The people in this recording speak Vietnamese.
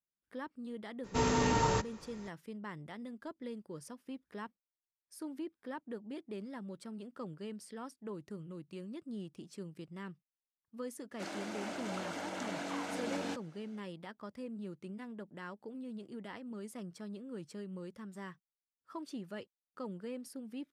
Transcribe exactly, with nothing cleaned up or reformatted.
Club như đã được biết, bên trên là phiên bản đã nâng cấp lên của Sóc vi ai pi Club. Sung vi ai pi Club được biết đến là một trong những cổng game slot đổi thưởng nổi tiếng nhất nhì thị trường Việt Nam. Với sự cải tiến đến từ nhà phát hành, giờ đây cổng game này đã có thêm nhiều tính năng độc đáo cũng như những ưu đãi mới dành cho những người chơi mới tham gia. Không chỉ vậy, cổng game Sung vi ai pi